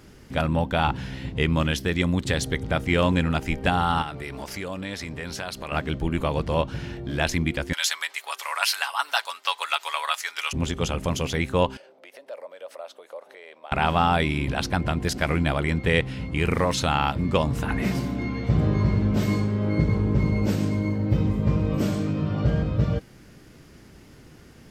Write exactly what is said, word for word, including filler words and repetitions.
Calmoca en Monesterio, mucha expectación en una cita de emociones intensas para la que el público agotó las invitaciones en veinticuatro horas. La banda contó con la colaboración de los músicos Alfonso Seijo, Vicente Romero Frasco y Jorge Marava, y las cantantes Carolina Valiente y Rosa González.